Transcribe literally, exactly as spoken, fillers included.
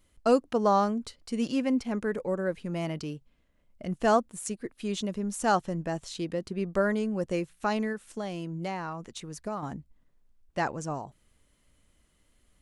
Oak belonged to the even-tempered order of humanity, and felt the secret fusion of himself and Bathsheba to be burning with a finer flame now that she was gone. That was all.